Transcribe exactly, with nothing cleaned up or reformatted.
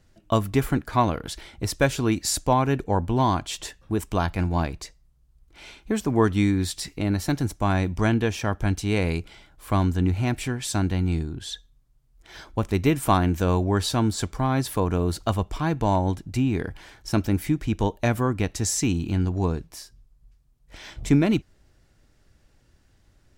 of different colors, especially spotted or blotched with black and white. Here's the word used in a sentence by Brenda Charpentier from the New Hampshire Sunday News. What they did find, though, were some surprise photos of a piebald deer, something few people ever get to see in the woods. To many